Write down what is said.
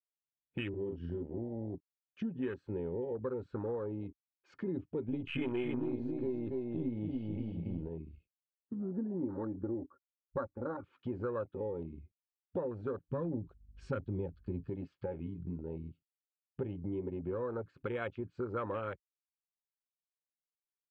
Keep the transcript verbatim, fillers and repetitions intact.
И вот живу, чудесный образ мой, скрыв под личиной низкой и ехидной. Взгляни, мой друг, по травке золотой ползет паук с отметкой крестовидной. Пред ним ребенок спрячется за мать.